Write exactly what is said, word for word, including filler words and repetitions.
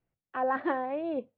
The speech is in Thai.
อะไร